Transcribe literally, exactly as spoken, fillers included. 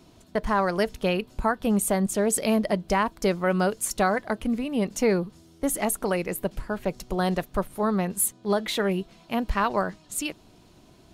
The power liftgate, parking sensors, and adaptive remote start are convenient too. This Escalade is the perfect blend of performance, luxury, and power. See it